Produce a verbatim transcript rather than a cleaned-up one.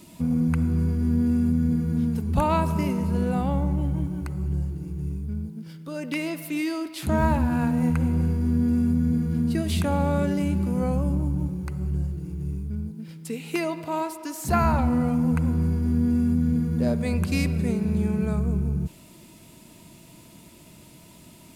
The path is long, but if you try, you'll surely grow to heal past the sorrow that's been keeping you low.